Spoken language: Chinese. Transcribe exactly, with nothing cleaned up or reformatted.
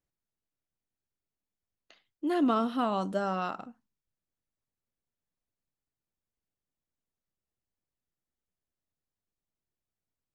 那蛮好的。